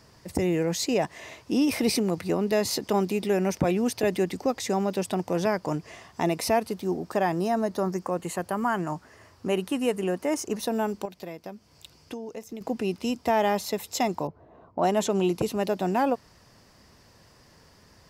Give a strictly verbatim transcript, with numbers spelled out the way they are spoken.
Δεύτερη Ρωσία ή χρησιμοποιώντας τον τίτλο ενός παλιού στρατιωτικού αξιώματος των Κοζάκων, ανεξάρτητη Ουκρανία με τον δικό της αταμάνο. Μερικοί διαδηλωτές ύψωναν πορτρέτα του εθνικού ποιητή Τάρας Σεφτσένκο. Ο ένας ομιλητής μετά τον άλλο